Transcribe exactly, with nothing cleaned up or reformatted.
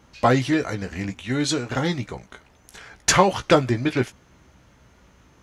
Speichel eine religiöse Reinigung. Taucht dann den Mittelfinger